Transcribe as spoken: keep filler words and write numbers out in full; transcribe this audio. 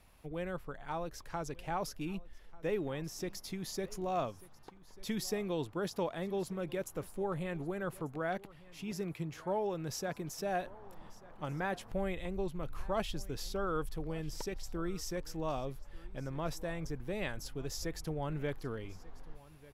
Winner for Alex Kozakowski. They win six two six love. Two singles, Bristol Engelsma gets the forehand winner for Breck. She's in control in the second set. On match point, Engelsma crushes the serve to win six three six love, and the Mustangs advance with a six to one victory.